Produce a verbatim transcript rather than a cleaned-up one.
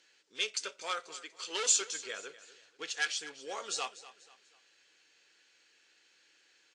makes the particles be closer together, which actually warms up